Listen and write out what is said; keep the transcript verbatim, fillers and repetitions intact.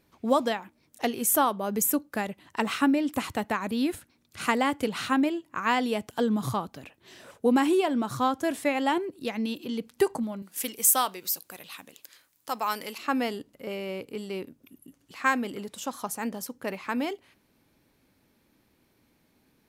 وضع الإصابة بسكر الحمل تحت تعريف حالات الحمل عالية المخاطر. وما هي المخاطر فعلا يعني اللي بتكمن في الإصابة بسكر الحمل؟ طبعا الحمل اللي الحامل اللي تشخص عندها سكري حمل